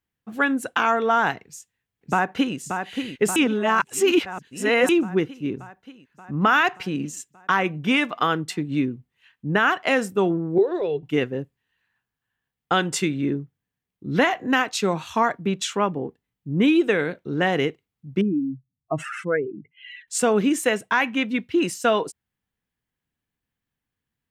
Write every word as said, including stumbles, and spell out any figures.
governs our lives. By peace, by peace, it's by peace, says he with you. My peace I give unto you, not as the world giveth unto you. Let not your heart be troubled, neither let it be afraid. So he says, I give you peace. So